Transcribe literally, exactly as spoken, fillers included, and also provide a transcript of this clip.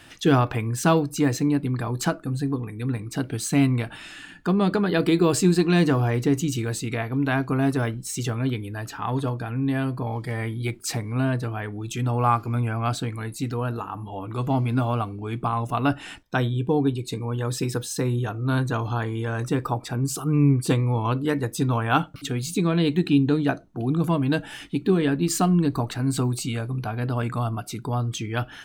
最後平收只係升一點九七，咁升幅零點零七 percent 嘅。咁啊，今日有幾個消息咧，就係即係支持個市嘅。咁第一個咧就係市場咧仍然係炒作緊呢一個嘅疫情咧，就係回轉好啦咁樣樣啦。雖然我哋知道咧，南韓嗰方面咧可能會爆發咧第二波嘅疫情，會有四十四人咧就係誒即係確診新症喎，一日之內啊。除此之外咧，亦都見到日本嗰方面咧，亦都係有啲新嘅確診數字啊。咁大家都可以講係密切關注啊。